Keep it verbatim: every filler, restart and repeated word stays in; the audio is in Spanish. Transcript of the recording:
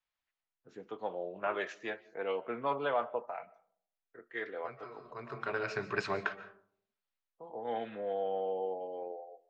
Me siento como una bestia, pero pues no levanto tanto. Creo que levanto ¿Cuánto, como, cuánto cargas en press banca? como